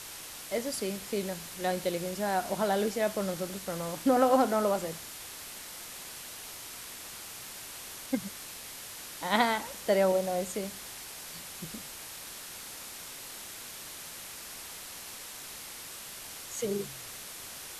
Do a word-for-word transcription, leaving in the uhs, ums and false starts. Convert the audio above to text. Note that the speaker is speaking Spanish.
Eso sí, sí, no, la inteligencia, ojalá lo hiciera por nosotros, pero no, no lo, no lo va a hacer. Ah, estaría bueno ese. Sí.